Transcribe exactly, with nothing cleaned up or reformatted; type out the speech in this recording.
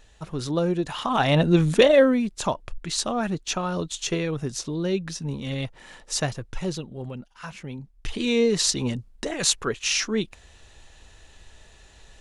It was loaded high, and at the very top, beside a child's chair with its legs in the air, sat a peasant woman uttering piercing and desperate shriek.